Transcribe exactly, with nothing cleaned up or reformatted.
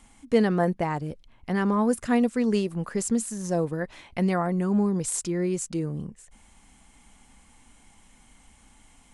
Been a month at it, and I'm always kind of relieved when Christmas is over and there are no more mysterious doings.